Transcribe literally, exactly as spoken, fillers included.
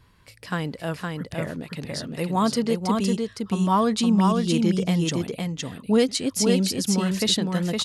kind of kind repair of mechanism. Repair they wanted it, they to, wanted be it to be homology mediated and joining, and joining, which it seems which is more efficient, more than, efficient